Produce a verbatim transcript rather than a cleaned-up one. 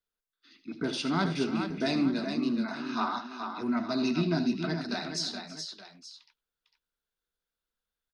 Il personaggio di Bang Min-ha è una ballerina di breakdance.